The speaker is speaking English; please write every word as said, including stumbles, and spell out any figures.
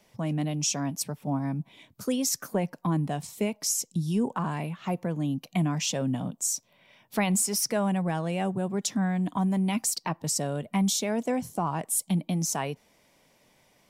employment insurance reform, please click on the Fix U I hyperlink in our show notes. Francisco and Aurelia will return on the next episode and share their thoughts and insights